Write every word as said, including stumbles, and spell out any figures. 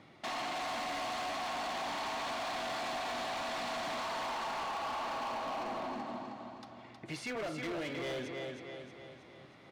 If you see what I'm doing is